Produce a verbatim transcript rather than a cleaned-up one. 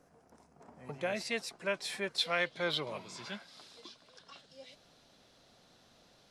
Und da ist jetzt Platz für zwei Personen. Bist du sicher?